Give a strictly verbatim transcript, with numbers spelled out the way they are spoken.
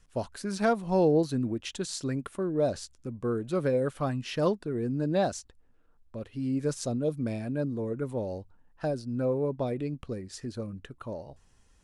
Foxes have holes in which to slink for rest, the birds of air find shelter in the nest. But he, the Son of Man and Lord of all, has no abiding place his own to call.